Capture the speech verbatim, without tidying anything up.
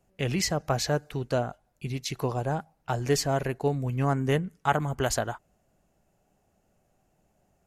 Eliza pasatuta iritsiko gara Alde Zaharreko muinoan den Arma plazara.